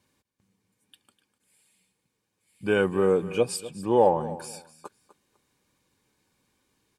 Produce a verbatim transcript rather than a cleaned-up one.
They were just drawings.